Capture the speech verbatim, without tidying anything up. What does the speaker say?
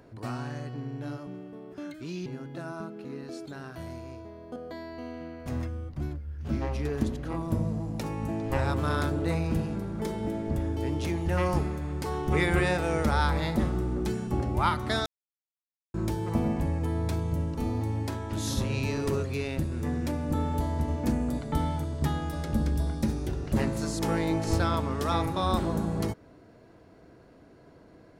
Brighten up in your darkest night. You just call out my name, and you know wherever I am, I can see you again. It's a spring, summer, or fall.